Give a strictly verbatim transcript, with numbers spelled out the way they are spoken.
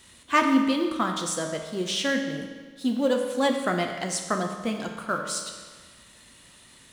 Had he been conscious of it, he assured me, he would have fled from it as from a thing accursed.